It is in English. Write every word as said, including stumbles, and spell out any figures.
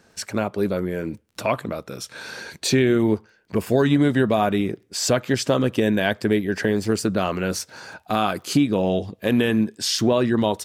I cannot believe I'm even talking about this. To, before you move your body, suck your stomach in to activate your transverse abdominis, uh, Kegel, and then swell your multi